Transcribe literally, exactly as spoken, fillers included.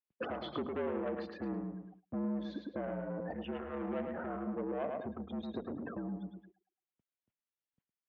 Pastor Bill likes to use uh, his or her right hand a lot to produce different tones.